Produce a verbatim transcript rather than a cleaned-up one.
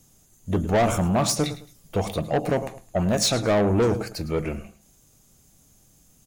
De boargemaster docht in oprop om net sa gau lilk te wurden.